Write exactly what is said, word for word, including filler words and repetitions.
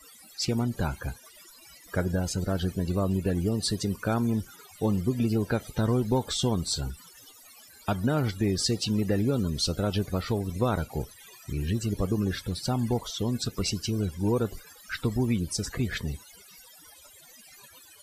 Сьямантака. Когда Савраджит надевал медальон с этим камнем, он выглядел как второй бог солнца. Однажды с этим медальоном Сатраджит вошел в Двараку, и жители подумали, что сам бог солнца посетил их город, чтобы увидеться с Кришной.